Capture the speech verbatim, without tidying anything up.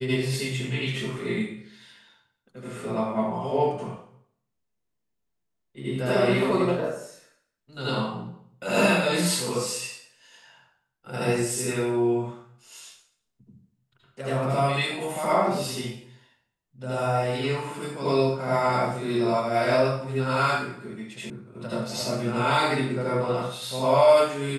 recentemente eu fui, eu fui lavar uma roupa. E daí eu. Não. Antes fosse. Mas eu. Ela tava meio mofada assim. Daí eu fui colocar, fui lavar ela com vinagre, porque eu tinha, eu tava precisando de vinagre, bicarbonato de sódio